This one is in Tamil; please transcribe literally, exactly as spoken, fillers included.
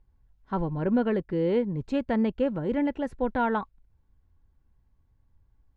அவ மருமகளுக்கு நிச்சயத்தன்னைக்கே வைர நெக்லஸ் போட்டாளாம்.